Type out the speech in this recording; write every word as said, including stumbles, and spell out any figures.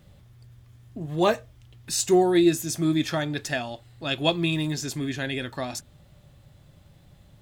what story is this movie trying to tell? Like, what meaning is this movie trying to get across?